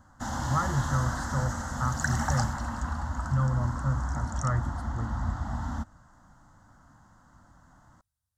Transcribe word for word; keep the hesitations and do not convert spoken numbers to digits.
radio show stuff absolutely fake. No one on Earth has tried to explain.